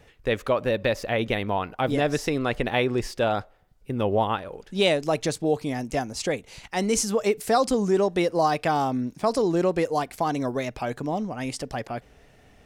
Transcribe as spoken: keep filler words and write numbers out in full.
they've got their best A game on. I've yes. never seen like an A-lister in the wild. Yeah, like just walking down the street. And this is what it felt a little bit like. Um, felt a little bit like finding a rare Pokemon when I used to play Pokemon.